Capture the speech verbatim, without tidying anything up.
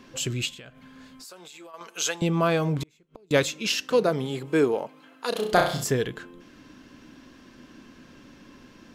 oczywiście. Sądziłam, że nie mają gdzie się podziać i szkoda mi ich było. A tu taki cyrk.